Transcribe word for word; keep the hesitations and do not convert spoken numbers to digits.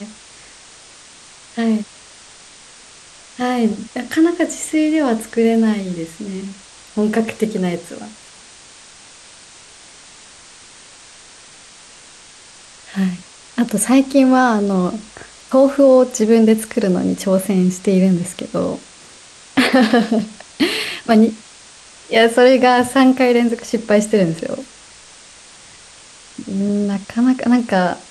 はい。はい。なかなか自炊では作れないですね。本格的なやつは。はい。あと最近は、あの、豆腐を自分で作るのに挑戦しているんですけど、まあ、に、いや、それがさんかい連続失敗してるんですよ。うんなかなか、なんか、